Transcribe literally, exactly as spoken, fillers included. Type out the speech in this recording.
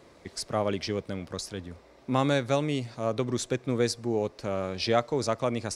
správali k životnému prostrediu. Máme veľmi dobrú spätnú väzbu od žiakov základných a